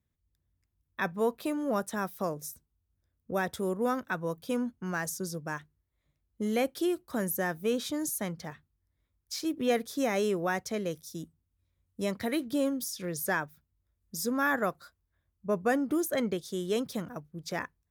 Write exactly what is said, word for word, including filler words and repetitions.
Abokin waterfalls, wato ruwan abokin masu zuba, Lekki Conservation Centre, Cibiyar Kiyayewa ta Lekki, Yankari Game Reserve, Zuma Rock, babban dutsen da ke yankin Abuja.